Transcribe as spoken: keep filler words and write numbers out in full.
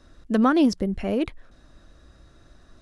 The money has been paid.